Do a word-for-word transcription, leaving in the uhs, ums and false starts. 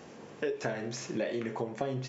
at times, like in a confined